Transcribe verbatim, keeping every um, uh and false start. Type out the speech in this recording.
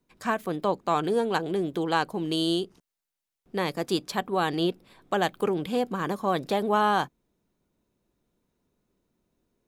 คาดฝนตกต่อเนื่องหลังหนึ่งตุลาคมนี้นายขจิตชัดวานิชปลัดกรุงเทพมหานครแจ้งว่า